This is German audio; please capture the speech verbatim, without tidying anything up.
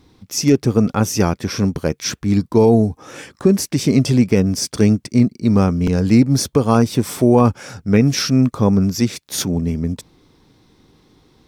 asiatischen Brettspiel Go. Künstliche Intelligenz dringt in immer mehr Lebensbereiche vor. Menschen kommen sich zunehmend